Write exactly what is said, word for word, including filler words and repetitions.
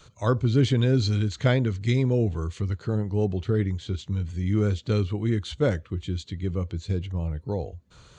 Our position is that it's kind of game over for the current global trading system if the U S does what we expect, which is to give up its hegemonic role.